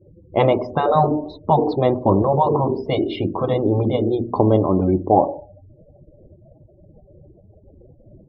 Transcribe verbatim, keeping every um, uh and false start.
An external spokesman for Noble Group said she couldn't immediately comment on the report.